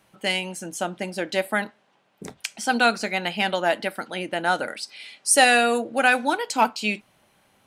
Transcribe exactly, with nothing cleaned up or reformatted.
things, and some things are different. Some dogs are going to handle that differently than others. So what I want to talk to you